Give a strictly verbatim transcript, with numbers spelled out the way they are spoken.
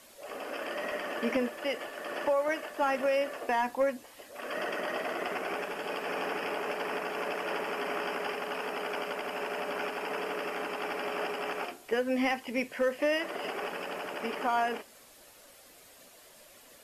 You can sit forward, sideways, backwards. Doesn't have to be perfect because